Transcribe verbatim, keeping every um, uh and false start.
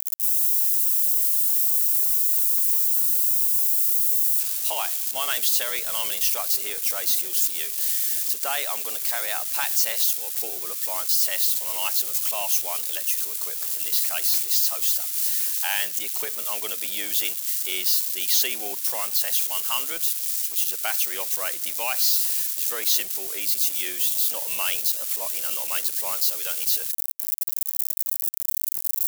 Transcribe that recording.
Hi, my name's Terry and I'm an instructor here at Trade Skills for You. Today I'm going to carry out a P A T test or a portable appliance test on an item of class one electrical equipment, in this case this toaster. And the equipment I'm going to be using is the Seaward Prime Test one hundred, which is a battery operated device. It's very simple, easy to use. It's not a mains, you know, not a mains appliance, so we don't need to